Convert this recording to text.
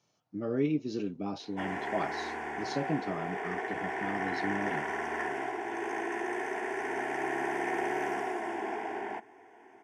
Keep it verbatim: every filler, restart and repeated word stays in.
Marie visited Barcelona twice, the second time after her father's murder.